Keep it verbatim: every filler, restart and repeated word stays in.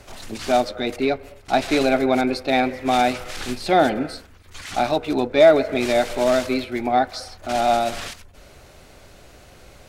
themselves a great deal. I feel that everyone understands my concerns. I hope you will bear with me, therefore, these remarks uh,